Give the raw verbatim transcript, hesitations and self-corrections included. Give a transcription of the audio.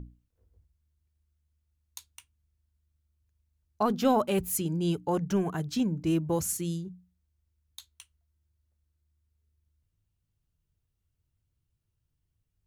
Ọjọ́ Ẹtì ni ọdún Àjíǹde bọ́ sí.